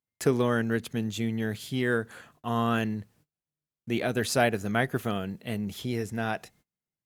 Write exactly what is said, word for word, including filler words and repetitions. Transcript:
to Loren Richmond Junior here on the other side of the microphone, and he has not